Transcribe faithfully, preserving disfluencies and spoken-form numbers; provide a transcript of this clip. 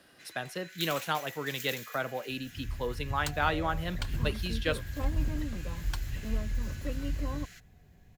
expensive. You know, it's not like we're going to get incredible A D P closing line value on him, but he's just...